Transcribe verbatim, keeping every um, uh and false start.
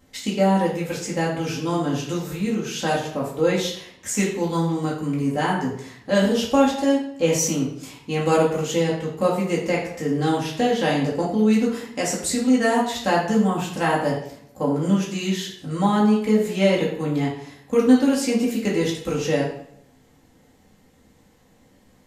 Investigar a diversidade dos genomas do vírus SARS-CoV dois que circulam numa comunidade? A resposta é sim. E embora o projeto Covid Detect não esteja ainda concluído, essa possibilidade está demonstrada, como nos diz Mónica Vieira Cunha, coordenadora científica deste projeto.